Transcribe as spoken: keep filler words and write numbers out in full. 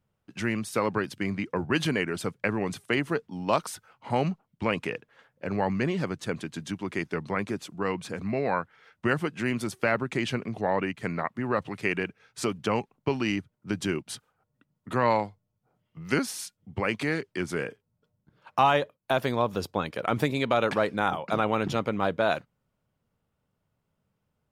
Dreams celebrates being the originators of everyone's favorite Luxe home blanket. And while many have attempted to duplicate their blankets, robes, and more, Barefoot Dreams' fabrication and quality cannot be replicated, so don't believe the dupes. Girl, this blanket is it. I effing love this blanket. I'm thinking about it right now, and I want to jump in my bed.